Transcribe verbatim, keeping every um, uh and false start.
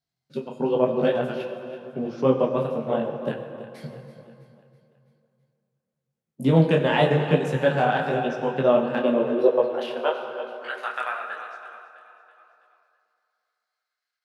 تبقى خروجه برضه رايقه فشخ وشويه بلبطه في الميه وبتاع. دي ممكن عادي ممكن نسافرها اخر الاسبوع كده ولا حاجه لو نظبط مع الشباب.